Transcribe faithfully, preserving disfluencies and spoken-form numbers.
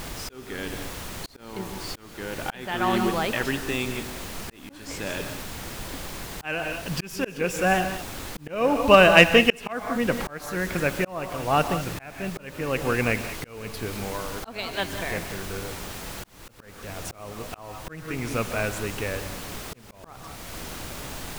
So good. So, so good. I Is that agree all you with like? everything that you just said. I don't, just to address that, no, but I think it's hard for me to parse through it because I feel like a lot of things have happened, but I feel like we're going to go into it more. Okay, that's fair. Get through the, the breakdown, so I'll, I'll bring things up as they get involved.